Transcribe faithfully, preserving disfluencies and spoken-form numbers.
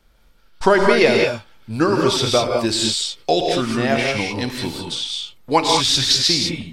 Crimea, nervous about this ultra-national influence, wants to succeed.